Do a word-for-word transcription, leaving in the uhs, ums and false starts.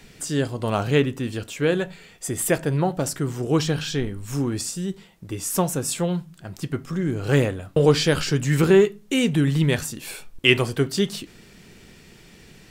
Dans la réalité virtuelle, c'est certainement parce que vous recherchez, vous aussi, des sensations un petit peu plus réelles. On recherche du vrai et de l'immersif. Et dans cette optique,